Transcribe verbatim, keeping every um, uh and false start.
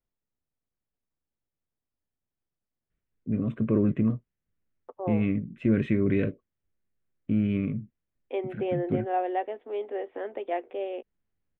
Digamos que por último, Oh, eh, ciberseguridad y entiendo, infraestructura. entiendo. La verdad que es muy interesante, ya que